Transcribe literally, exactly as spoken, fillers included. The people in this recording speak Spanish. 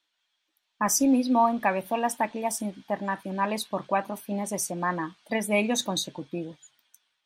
Asimismo, encabezó las taquillas internacionales por cuatro fines de semana, tres de ellos consecutivos.